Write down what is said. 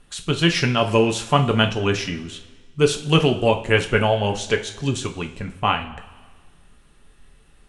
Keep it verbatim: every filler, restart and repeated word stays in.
exposition of those fundamental issues, this little book has been almost exclusively confined.